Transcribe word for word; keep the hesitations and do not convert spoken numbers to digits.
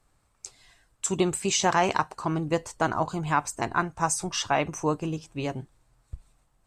Zu dem Fischereiabkommen wird dann auch im Herbst ein Anpassungsschreiben vorgelegt werden.